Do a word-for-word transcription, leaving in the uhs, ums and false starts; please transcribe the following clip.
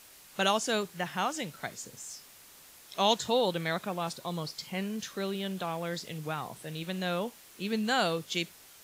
but also the housing crisis. All told, America lost almost ten trillion dollars in wealth. And even though, even though J